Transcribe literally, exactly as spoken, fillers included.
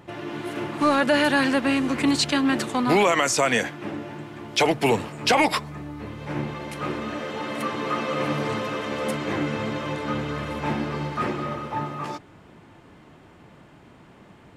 Bu arada herhalde beyim bugün hiç gelmedi konağa. Bul hemen Saniye. Çabuk bulun. Çabuk!